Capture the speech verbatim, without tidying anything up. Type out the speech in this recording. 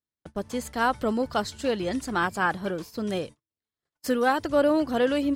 पच्चीस का प्रमुख अस्ट्रेलियन समाचारहरू सुन्ने। सुरुवात गरौं घरेलु